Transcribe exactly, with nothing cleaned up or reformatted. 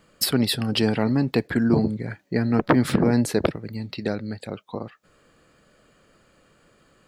Le canzoni sono generalmente più lunghe e hanno più influenze provenienti dal metalcore.